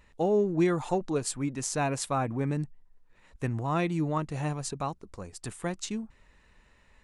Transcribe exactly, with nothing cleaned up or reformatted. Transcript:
Oh, we're hopeless, we dissatisfied women. Then why do you want to have us about the place? To fret you?